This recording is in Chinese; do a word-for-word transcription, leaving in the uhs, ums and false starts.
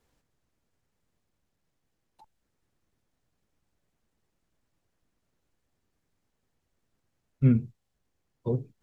嗯，好。